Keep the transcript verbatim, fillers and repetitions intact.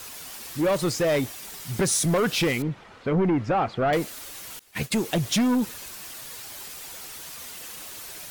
We also say besmirching. So who needs us, right? I do, I do.